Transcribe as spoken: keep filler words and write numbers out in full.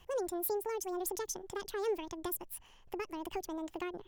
Leamington seems largely under subjection to that triumvirate of despots, the butler, the coachman, and the gardener.